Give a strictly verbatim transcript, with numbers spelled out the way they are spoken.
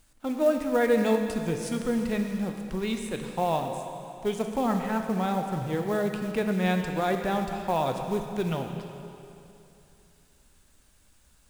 I'm going to write a note to the superintendent of police at Hawes. There's a farm half a mile from here where I can get a man to ride down to Hawes with the note.